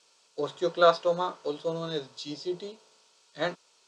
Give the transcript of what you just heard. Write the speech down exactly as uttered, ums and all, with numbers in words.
osteoclastoma, also known as G C T, and